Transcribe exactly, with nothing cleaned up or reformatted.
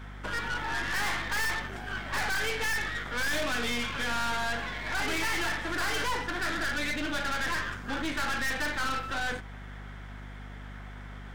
Balikan. Hai balikan. Balikan. Sebentar, sebentar, sebentar. Balikan dulu baca-baca. Mungkin sahabat Desert kalau ke